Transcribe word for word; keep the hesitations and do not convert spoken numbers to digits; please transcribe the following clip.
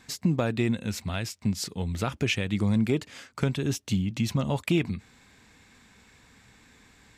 Bei denen es meistens um Sachbeschädigungen geht, könnte es die diesmal auch geben.